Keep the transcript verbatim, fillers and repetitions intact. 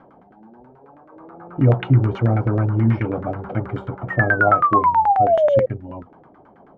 Yockey was rather unusual among thinkers of the far right wing post-Second World.